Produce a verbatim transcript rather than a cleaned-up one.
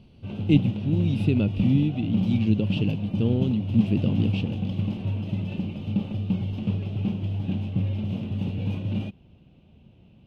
Et du coup, il fait ma pub, et il dit que je dors chez l'habitant, du coup, je vais dormir chez l'habitant.